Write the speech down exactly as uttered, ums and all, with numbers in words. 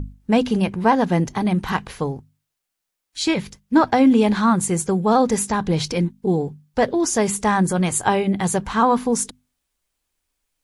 making it relevant and impactful. Shift not only enhances the world established in all, but also stands on its own as a powerful story.